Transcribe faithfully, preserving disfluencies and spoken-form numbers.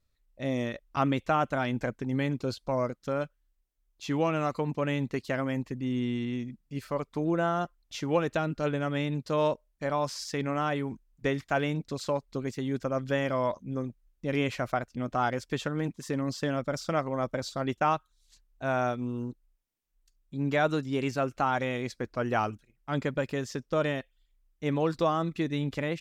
eh, a metà tra intrattenimento e sport. Ci vuole una componente chiaramente di, di fortuna, ci vuole tanto allenamento, però se non hai un, del talento sotto che ti aiuta davvero non riesci a farti notare, specialmente se non sei una persona con una personalità um, in grado di risaltare rispetto agli altri, anche perché il settore è molto ampio ed è in crescita.